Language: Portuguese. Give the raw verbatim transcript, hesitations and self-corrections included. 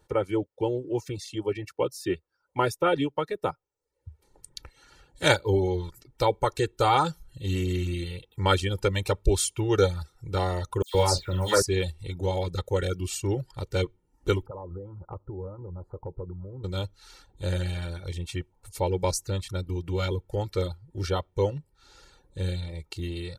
para ver o quão ofensivo a gente pode ser. Mas tá ali o Paquetá. É, o, tá o Paquetá, e imagino também que a postura da Croácia não vai ser igual a da Coreia do Sul, até pelo que ela vem atuando nessa Copa do Mundo, né? É, a gente falou bastante, né, do duelo contra o Japão, é, que